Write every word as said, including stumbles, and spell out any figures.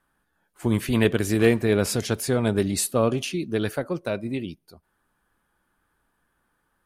Fu infine presidente dell'Associazione degli storici delle facoltà di diritto.